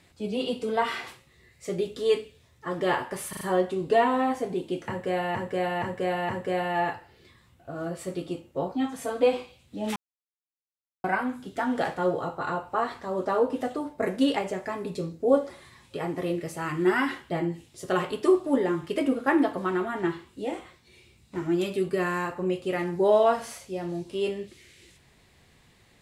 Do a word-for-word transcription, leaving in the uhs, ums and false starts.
Jadi itulah sedikit agak kesal juga, sedikit agak agak agak agak uh, sedikit pokoknya kesel deh. Ya, orang kita nggak tahu apa-apa, tahu-tahu kita tuh pergi aja kan, dijemput, dianterin ke sana, dan setelah itu pulang. Kita juga kan nggak kemana-mana, ya. Namanya juga pemikiran bos, ya mungkin